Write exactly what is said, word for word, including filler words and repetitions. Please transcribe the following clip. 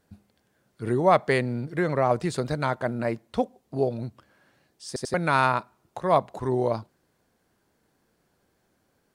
หรือว่าเป็นเรื่องราวที่สนทนากันในทุกวงเสวนาครอบครัว